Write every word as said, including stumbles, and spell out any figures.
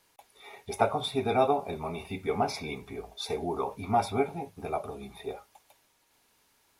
Está considerado el municipio más limpio, seguro y más verde de la provincia.